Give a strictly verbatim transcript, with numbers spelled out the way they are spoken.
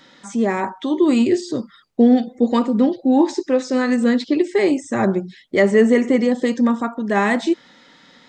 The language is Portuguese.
balancear tudo isso com, por conta de um curso profissionalizante que ele fez, sabe? E às vezes ele teria feito uma faculdade